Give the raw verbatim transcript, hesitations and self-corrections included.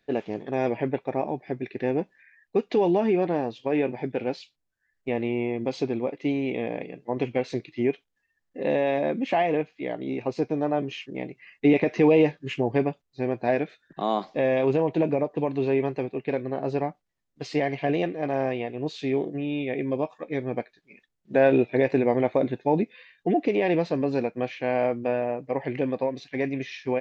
قُلت لك يعني أنا باحب القراءة وباحب الكتابة، كنت والله وأنا صغير باحب الرسم، يعني بس دلوقتي آآ يعني ما عُدتش بارسم كتير، آآ مش عارف يعني حسيت إن أنا مش يعني هي كانت هواية مش موهبة زي ما أنت عارف، اه. آآ وزي ما قُلت لك جرّبت برضه زي ما أنت بتقول كده إن أنا أزرع، بس يعني حاليًا أنا يعني نُص يومي يا إما باقرأ يا إما باكتب يعني، ده الحاجات اللي باعملها في وقتي الفاضي، وممكن يعني مثلًا بانزل أتمشى، ب باروح الgym طبعًا، بس الحاجات دي مش